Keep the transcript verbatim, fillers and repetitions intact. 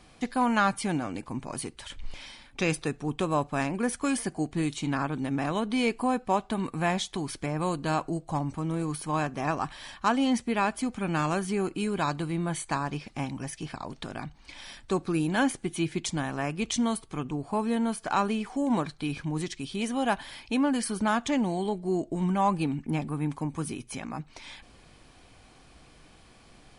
kao nacionalni kompozitor. Često je putovao po Engleskoj sakupljajući narodne melodije koje potom vešto uspevao da ukomponuje u svoja dela, ali je inspiraciju pronalazio i u radovima starih engleskih autora. Toplina, specifična elegičnost, produhovljenost, ali i humor tih muzičkih izvora imali su značajnu ulogu u mnogim njegovim kompozicijama.